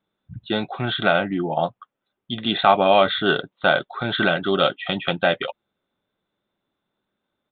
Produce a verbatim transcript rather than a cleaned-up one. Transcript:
兼昆士兰女王伊丽莎白二世在昆士兰州的全权代表。